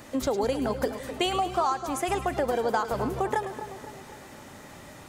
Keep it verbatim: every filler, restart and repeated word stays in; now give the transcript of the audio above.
என்ற ஒரே நோக்கில் திமுக ஆட்சி செயல்பட்டு வருவதாகவும் குற்றம்